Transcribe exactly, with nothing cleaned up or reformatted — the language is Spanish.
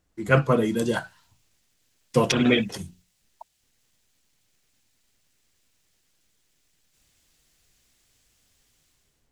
para ir allá. Totalmente.